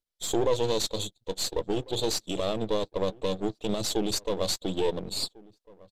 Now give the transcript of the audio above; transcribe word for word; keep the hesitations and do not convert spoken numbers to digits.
Suures osassa kasutettava võitluses Iraani toetavate Huti mässuliste vastu Jeemenis.